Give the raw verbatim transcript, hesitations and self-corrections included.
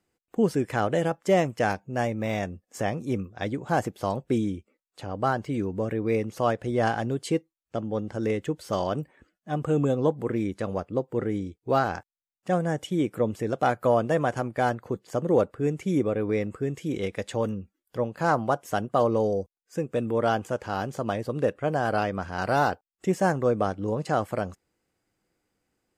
ผู้สื่อข่าวได้รับแจ้งจากนายแมนแสงอิ่มอายุห้าสิบสองปีชาวบ้านที่อยู่บริเวณซอยพญาอนุชิตตำบลทะเลชุบศรอำเภอเมืองลพบุรีจังหวัดลพบุรีว่าเจ้าหน้าที่กรมศิลปากรได้มาทำการขุดสำรวจพื้นที่บริเวณพื้นที่เอกชนตรงข้ามวัดสันเปาโลซึ่งเป็นโบราณสถานสมัยสมเด็จพระนารายมหาราชที่สร้างโดยบาทหลวงชาวฝรั่ง